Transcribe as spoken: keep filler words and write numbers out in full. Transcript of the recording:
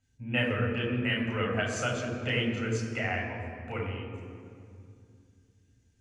Never did an emperor have such a dangerous gang of bullies.